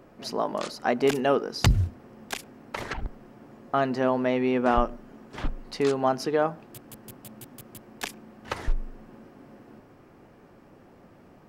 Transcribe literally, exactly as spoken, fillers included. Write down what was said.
slow-mos. I didn't know this until maybe about two months ago.